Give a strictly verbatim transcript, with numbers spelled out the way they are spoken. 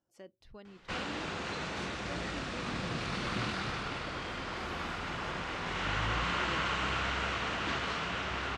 said twenty twenty.